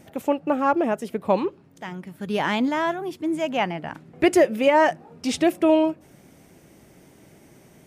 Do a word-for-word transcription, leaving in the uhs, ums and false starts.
gefunden haben. Herzlich willkommen. Danke für die Einladung. Ich bin sehr gerne da. Bitte, wer die Stiftung